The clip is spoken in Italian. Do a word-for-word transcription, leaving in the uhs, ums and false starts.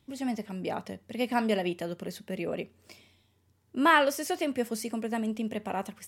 semplicemente cambiate, perché cambia la vita dopo le superiori. Ma allo stesso tempo io fossi completamente impreparata